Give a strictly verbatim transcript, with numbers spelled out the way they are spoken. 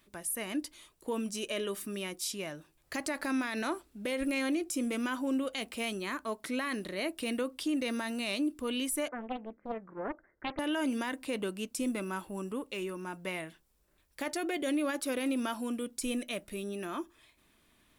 pasent kuom ji eluf mia achiel. Kata kamano, ber ng'eyo ni timbe mahundu e Kenya ok landre kendo kinde mang'eny polise onge gi tiegruok kata lony mar kedo gi timbe mahundu e yo maber. Kata obedo ni wachore ni mahundu tin e pinyno,